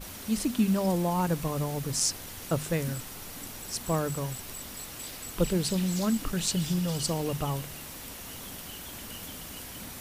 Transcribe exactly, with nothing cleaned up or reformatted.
You think you know a lot about all this affair, Spargo, but there's only one person who knows all about it.